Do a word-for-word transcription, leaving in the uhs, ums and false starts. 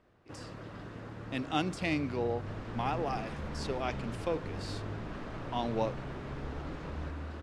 and untangle my life so I can focus on what